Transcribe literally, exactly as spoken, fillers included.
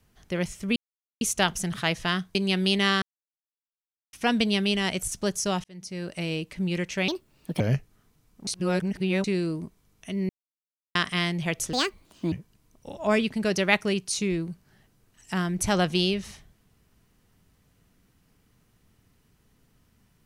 There are three stops in Haifa. Binyamina, from Binyamina, it splits off into a commuter train. Okay. To and Herzliya. Hmm. Or you can go directly to um, Tel Aviv.